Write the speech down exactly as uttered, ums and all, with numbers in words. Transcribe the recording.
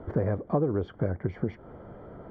If they have other risk factors for